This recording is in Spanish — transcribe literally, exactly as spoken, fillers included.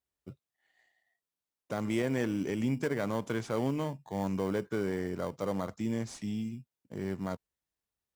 También el, el Inter ganó tres a uno con doblete de Lautaro Martínez y eh,